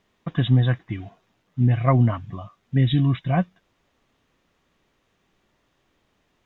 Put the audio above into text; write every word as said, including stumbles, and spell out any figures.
Quin art és més actiu, més raonable, més il·lustrat?